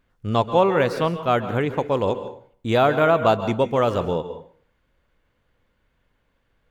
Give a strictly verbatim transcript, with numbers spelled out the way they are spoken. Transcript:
নকল ৰেচন কাৰ্ডধাৰীসকলক ইয়াৰ দ্বাৰা বাদ দিব পৰা যাব।